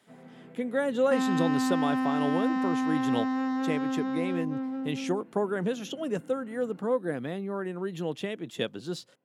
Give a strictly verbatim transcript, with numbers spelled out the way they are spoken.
Congratulations on the semifinal win, first regional championship game in, in short program history. It's only the third year of the program, man. You're already in a regional championship. Is this